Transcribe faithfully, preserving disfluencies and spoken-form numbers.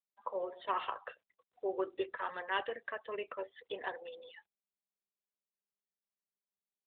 called Sahak, who would become another Catholicos in Armenia.